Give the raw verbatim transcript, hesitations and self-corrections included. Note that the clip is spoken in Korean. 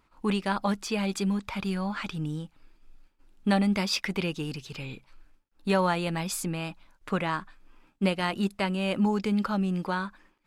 우리가 어찌 알지 못하리요 하리니 너는 다시 그들에게 이르기를 여호와의 말씀에 보라 내가 이 땅의 모든 거민과